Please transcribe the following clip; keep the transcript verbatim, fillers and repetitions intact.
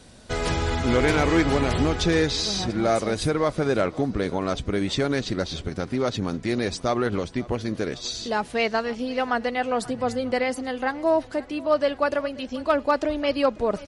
Lorena Ruiz, buenas noches. Buenas noches. La Reserva Federal cumple con las previsiones y las expectativas y mantiene estables los tipos de interés. La Fed ha decidido mantener los tipos de interés en el rango objetivo del cuatro coma veinticinco al cuatro coma cinco por ciento.